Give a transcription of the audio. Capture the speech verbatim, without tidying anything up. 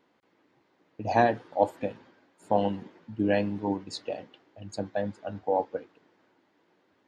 It had often found Durango distant and sometimes uncooperative.